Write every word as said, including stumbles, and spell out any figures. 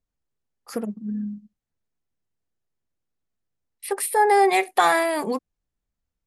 그럼 숙소는 일단